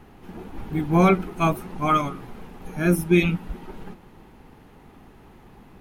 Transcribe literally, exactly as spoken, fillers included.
The Vault of Horror has been